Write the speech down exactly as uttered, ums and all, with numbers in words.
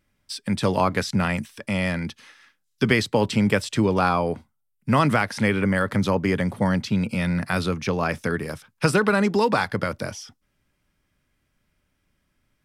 until August ninth, and the baseball team gets to allow non-vaccinated Americans, albeit in quarantine, in as of July thirtieth. Has there been any blowback about this?